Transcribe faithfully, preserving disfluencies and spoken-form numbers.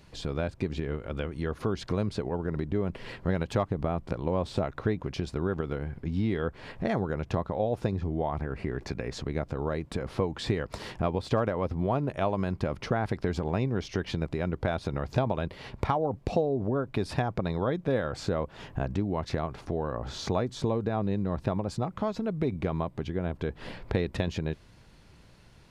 So that gives you uh, the, your first glimpse at what we're going to be doing. We're going to talk about the Loyalsock Creek, which is the river of the year, and we're going to talk all things water here today. So we got the right uh, folks here. Uh, we'll start out with one element of traffic. There's a lane restriction at the underpass in Northumberland. Power pole work is happening right there, so uh, do watch out for a slight slowdown in Northumberland. It's not causing a big gum up, but you're going to have to pay attention.